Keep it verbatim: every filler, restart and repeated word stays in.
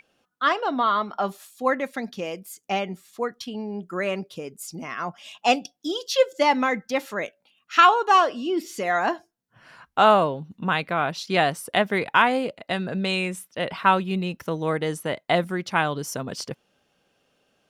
I'm a mom of four different kids and fourteen grandkids now, and each of them are different. How about you, Sarah? Oh my gosh, yes. Every I am amazed at how unique the Lord is that every child is so much different.